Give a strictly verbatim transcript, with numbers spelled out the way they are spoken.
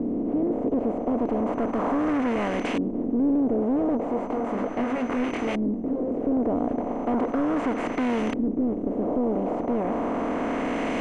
Hence, it is evident that the whole reality, meaning the real existence of every great learning, comes from God, and owes its being to the birth of the Holy Spirit.